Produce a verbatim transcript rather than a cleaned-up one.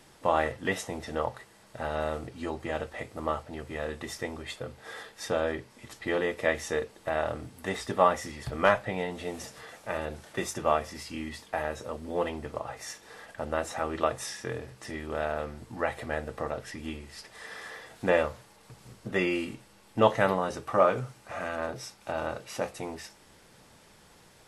by listening to knock, um, you'll be able to pick them up and you'll be able to distinguish them. So it's purely a case that um, this device is used for mapping engines, and this device is used as a warning device, and that's how we'd like to, to um, recommend the products are used. Now, the Knock Analyzer Pro has uh, settings